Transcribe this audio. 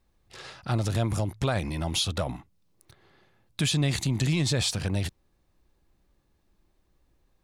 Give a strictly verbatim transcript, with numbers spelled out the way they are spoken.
aan het Rembrandtplein in Amsterdam. Tussen negentien drieënzestig en negentien